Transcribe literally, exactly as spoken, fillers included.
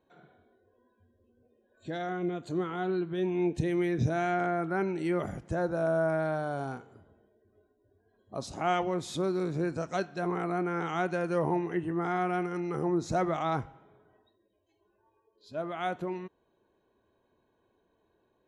كانت مع البنت مثالا يحتذى. أصحاب السدس تقدم لنا عددهم إجمالا أنهم سبعة سبعة